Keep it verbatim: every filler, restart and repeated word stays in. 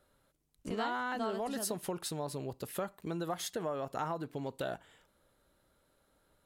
Nei, det var litt sånn folk som var sånn what the fuck, men det verste var jo at jeg hadde på en måte